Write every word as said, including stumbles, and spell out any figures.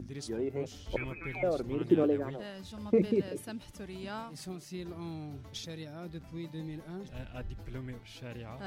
Je m'appelle dormir si no le gano. Je m'appelle Samh Touria. Essentiel en Sharia depuis deux mille un. Un diplômé en Sharia.